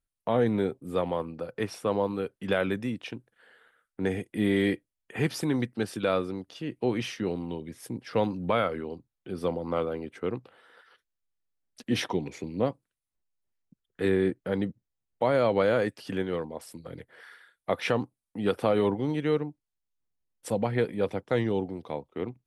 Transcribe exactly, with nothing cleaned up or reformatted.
aynı zamanda eş zamanlı ilerlediği için hani e, hepsinin bitmesi lazım ki o iş yoğunluğu bitsin. Şu an bayağı yoğun e, zamanlardan geçiyorum iş konusunda. E, hani bayağı bayağı etkileniyorum aslında hani. Akşam yatağa yorgun giriyorum. Sabah ya- yataktan yorgun kalkıyorum.